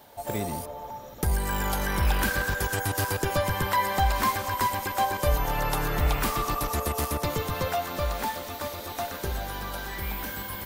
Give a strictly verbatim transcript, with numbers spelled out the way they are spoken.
three D.